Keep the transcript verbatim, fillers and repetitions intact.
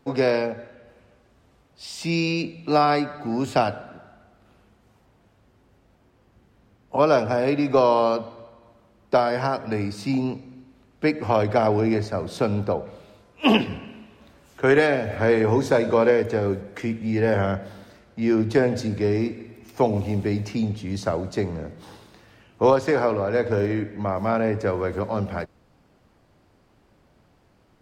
嘅斯拉古撒，可能喺呢個大克尼先迫害教會嘅時候殉道。佢咧係好細個咧就決意咧嚇，要將自己奉獻俾天主守貞啊！好可惜，後來咧佢媽媽咧就為佢安排。